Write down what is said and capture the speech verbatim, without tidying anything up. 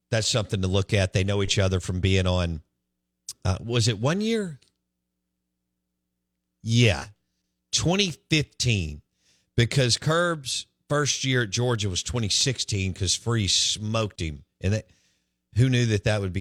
that's something to look at. They know each other from being on, uh, was it one year? Yeah, twenty fifteen, because Curb's first year at Georgia was twenty sixteen because Free smoked him. And that, who knew that that would be